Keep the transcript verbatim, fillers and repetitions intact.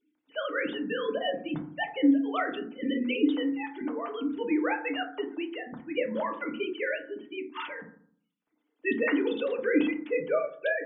Celebration billed as the second largest in the nation after New Orleans will be wrapping up this weekend. We get more from K T R S's Steve Potter. This annual celebration kicked off back